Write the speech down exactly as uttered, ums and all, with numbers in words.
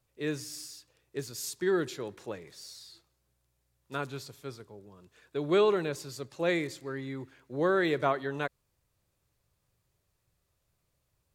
is, is a spiritual place, not just a physical one. The wilderness is a place where you worry about your next